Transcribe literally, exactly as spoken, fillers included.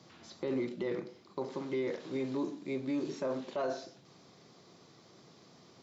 spend with them. Confirm they we build we build some trust